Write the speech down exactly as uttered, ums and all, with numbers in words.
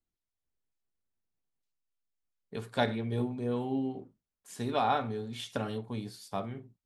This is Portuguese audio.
Eu ficaria meio, meio, sei lá, meio estranho com isso, sabe?